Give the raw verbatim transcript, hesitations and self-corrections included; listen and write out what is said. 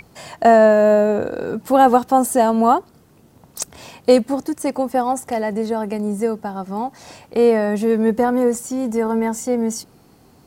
euh, pour avoir pensé à moi et pour toutes ces conférences qu'elle a déjà organisées auparavant. Et euh, je me permets aussi de remercier monsieur